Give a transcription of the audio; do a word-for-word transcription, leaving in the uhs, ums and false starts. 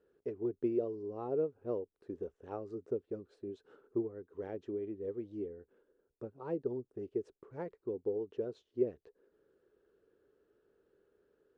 It would be a lot of help to the thousands of youngsters who are graduated every year, but I don't think it's practicable just yet.